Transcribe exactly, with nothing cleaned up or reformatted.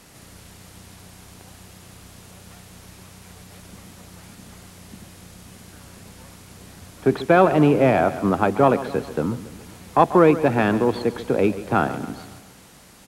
To expel any air from the hydraulic system, operate the handle six to eight times.